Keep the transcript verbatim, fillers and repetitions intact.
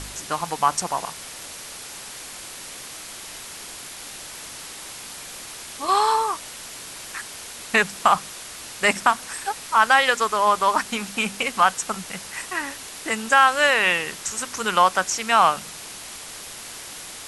너 한번 맞춰봐봐. 와, 대박. 내가 안 알려줘도 너가 이미 맞췄네. 된장을 두 스푼을 넣었다 치면